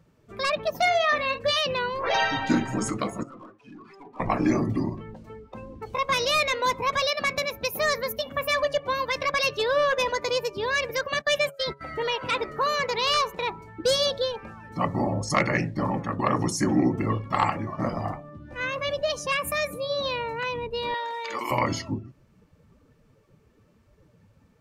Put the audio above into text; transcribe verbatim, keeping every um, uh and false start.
Claro que sou eu, né, Gwennon? O que é que você tá fazendo aqui? Eu estou trabalhando. Tá trabalhando, amor? Trabalhando, matando as pessoas? Você tem que fazer algo de bom. Vai trabalhar de Uber, motorista de ônibus, alguma coisa assim. No mercado Condor, Extra, Big. Tá bom, sai daí então, que agora você é Uber, otário. Ai, vai me deixar sozinha. Ai, meu Deus. É lógico.